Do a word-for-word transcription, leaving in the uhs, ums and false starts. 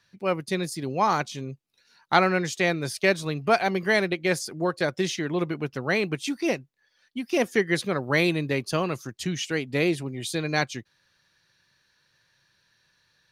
people have a tendency to watch, and I don't understand the scheduling. But I mean, granted, I guess it worked out this year a little bit with the rain, but you can't you can't figure it's going to rain in Daytona for two straight days when you're sending out your